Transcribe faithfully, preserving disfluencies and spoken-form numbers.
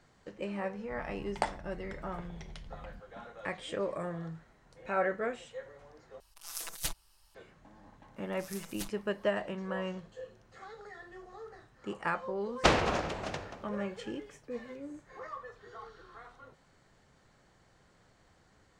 that they have here. I use my other um actual um powder brush, and I proceed to put that in my the apples on my cheeks right here.